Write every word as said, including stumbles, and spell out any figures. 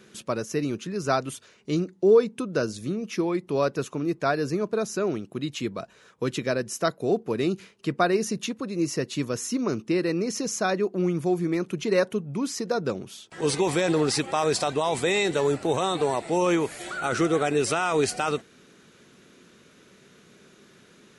para serem utilizados em oito das vinte e oito hortas comunitárias em operação em Curitiba. Ortigara destacou, porém, que para esse tipo de iniciativa se manter é necessário um envolvimento direto dos cidadãos. Os governos municipal e estadual vendam, empurrando um apoio, ajudem a organizar o Estado.